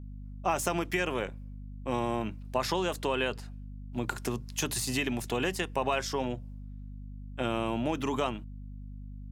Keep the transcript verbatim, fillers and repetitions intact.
А, самое первое. Э, пошел я в туалет. Мы как-то вот что-то сидели мы в туалете по-большому. Э, мой друган